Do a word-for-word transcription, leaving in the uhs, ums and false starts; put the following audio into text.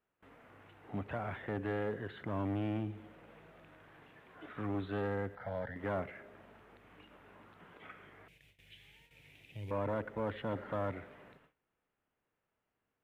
متعهد اسلامی روز کارگر مبارک باشد بر